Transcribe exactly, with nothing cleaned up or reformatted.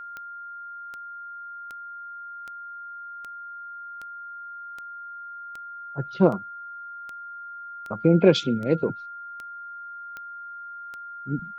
अच्छा, काफी इंटरेस्टिंग है ये तो।